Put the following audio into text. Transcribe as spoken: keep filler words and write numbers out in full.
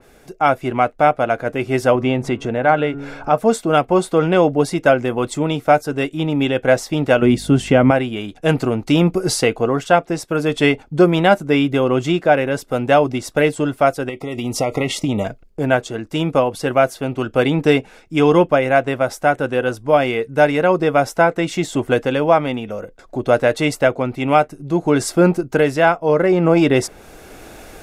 a afirmat Papa la cateheza audienței generale, a fost un apostol neobosit al devoțiunii față de inimile preasfinte a lui Isus și a Mariei, într-un timp, secolul șaptesprezece, dominat de ideologii care răspândeau disprețul față de credința creștină. În acel timp, a observat Sfântul Părinte, Europa era devastată de războaie, dar erau devastate și sufletele oamenilor. Cu toate acestea, a continuat, Duhul Sfânt trezea o reînnoire